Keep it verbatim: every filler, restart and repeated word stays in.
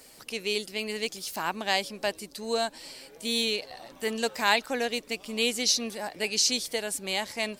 gewählt wegen der wirklich farbenreichen Partitur, die den Lokalkolorit der chinesischen, der Geschichte, das Märchen